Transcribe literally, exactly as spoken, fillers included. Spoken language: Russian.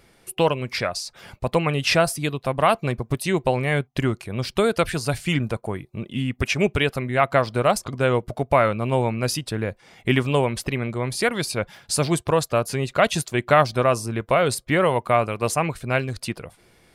в сторону час. Потом они час едут обратно и по пути выполняют трюки. Ну что это вообще за фильм такой? И почему при этом я каждый раз, когда его покупаю на новом носителе или в новом стриминговом сервисе, сажусь просто оценить качество и каждый раз залипаю с первого кадра до самых финальных титров?